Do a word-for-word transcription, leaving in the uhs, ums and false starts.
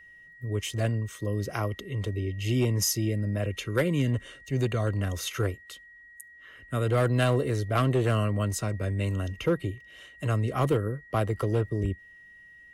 which then flows out into the Aegean Sea and the Mediterranean through the Dardanelles Strait. Now, the Dardanelles is bounded on one side by mainland Turkey, and on the other by the Gallipoli